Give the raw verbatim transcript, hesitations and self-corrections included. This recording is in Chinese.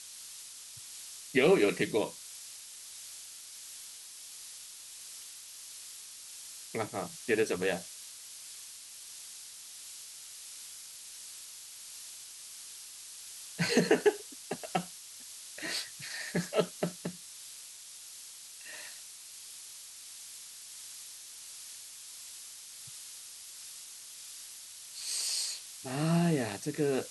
有有听过。啊哈，觉得怎么样？哎呀，这个